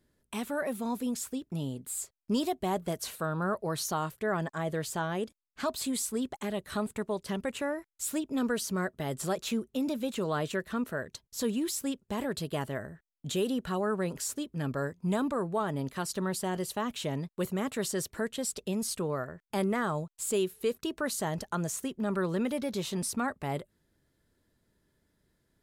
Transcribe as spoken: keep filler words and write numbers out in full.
Ever-evolving sleep needs. Need a bed that's firmer or softer on either side? Helps you sleep at a comfortable temperature? Sleep Number smart beds let you individualize your comfort, so you sleep better together. J D Power ranks Sleep Number number one in customer satisfaction with mattresses purchased in-store. And now, save fifty percent on the Sleep Number limited edition smart bed